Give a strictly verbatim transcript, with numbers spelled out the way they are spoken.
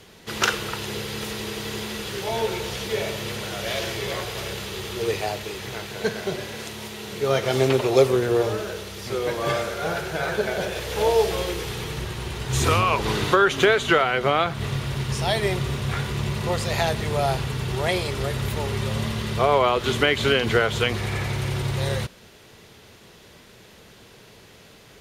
Holy shit. Really happy. I feel like I'm in the delivery room. So, uh, so first test drive, huh? Exciting. Of course, it had to uh, rain right before we go. Oh well, it just makes it interesting.